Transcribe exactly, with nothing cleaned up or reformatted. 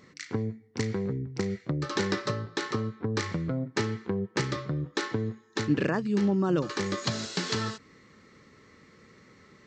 Ràdio Montmeló.